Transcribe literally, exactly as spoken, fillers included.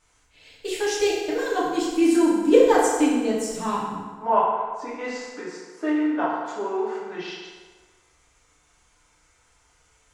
Ich verstehe immer noch nicht, wieso wir das Ding jetzt haben. Ma, sie ist bis zehn nach zwölf nicht